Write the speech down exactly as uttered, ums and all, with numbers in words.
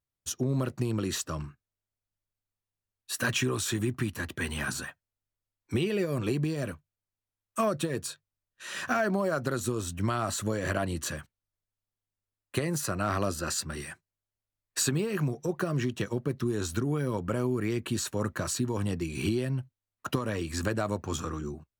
s úmrtným listom. Stačilo si vypýtať peniaze. Milión libier? Otec, aj moja drzosť má svoje hranice. Ken sa nahlas zasmeje. Smiech mu okamžite opetuje z druhého brehu rieky svorka sivohnedých hien, ktoré ich zvedavo pozorujú.